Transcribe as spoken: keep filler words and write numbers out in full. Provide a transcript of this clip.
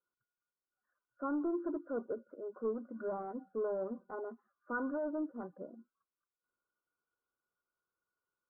Funding for the purpose includes grants, loans, and a fundraising campaign.